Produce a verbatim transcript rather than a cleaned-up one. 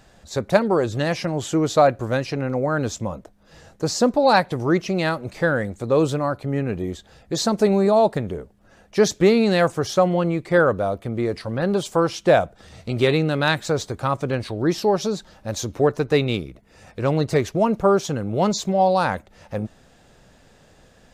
September is National Suicide Prevention and Awareness Month. The simple act of reaching out and caring for those in our communities is something we all can do. Just being there for someone you care about can be a tremendous first step in getting them access to confidential resources and support that they need. It only takes one person and one small act, and